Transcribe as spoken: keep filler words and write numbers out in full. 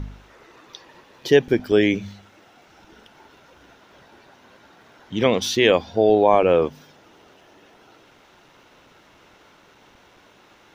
typically you don't see a whole lot of